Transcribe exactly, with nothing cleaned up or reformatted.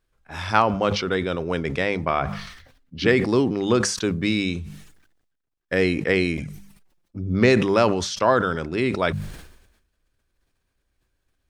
how much are they going to win the game by? Jake Luton looks to be a a mid-level starter in the league. Like,